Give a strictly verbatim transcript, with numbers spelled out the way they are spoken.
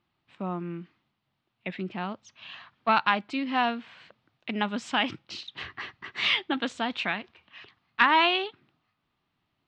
from everything else. But I do have another side, another sidetrack. I